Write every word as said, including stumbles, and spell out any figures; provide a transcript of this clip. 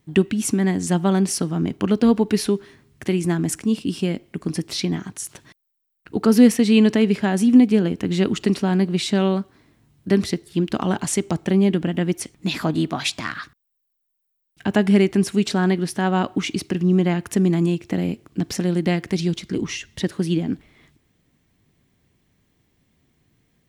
do písmene zavalen sovami. Podle toho popisu, který známe z knih, jich je dokonce třináct. Ukazuje se, že Jinotaj vychází v neděli, takže už ten článek vyšel den předtím, to ale asi patrně do Bradavic nechodí pošta. A tak Harry ten svůj článek dostává už i s prvními reakcemi na něj, které napsali lidé, kteří ho četli už předchozí den.